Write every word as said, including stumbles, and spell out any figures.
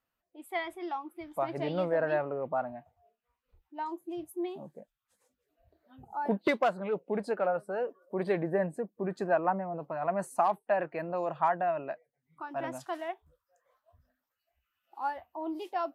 इस तरह से लॉन्ग स्लीव्स में चाहिए இன்னும் வேற லெவலுக்கு பாருங்க लॉन्ग स्लीव्स में ஓகே குட்டி பசங்களுக்கு பிடிச்ச கலர்ஸ் பிடிச்ச டிசைன்ஸ் பிடிச்சது எல்லாமே வந்து எல்லாமே சாஃப்ட்டா இருக்கு எந்த ஒரு ஹார்டா இல்ல கான்ட்ராஸ்ட் கலர் और ओनली टॉप